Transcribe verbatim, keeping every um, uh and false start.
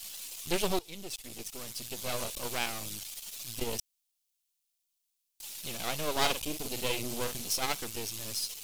There's a whole industry that's going to develop around this. You know, I know a lot of people today who work in the soccer business